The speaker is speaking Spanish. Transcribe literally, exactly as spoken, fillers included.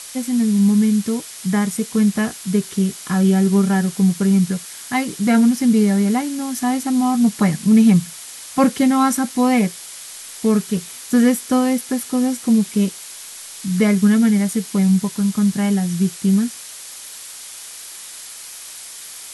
en algún momento darse cuenta de que había algo raro, como por ejemplo, ay, veámonos en video y él, ay, no, sabes, amor, no puedo. Un ejemplo, ¿por qué no vas a poder? ¿Por qué? Entonces, todas estas cosas como que de alguna manera se fue un poco en contra de las víctimas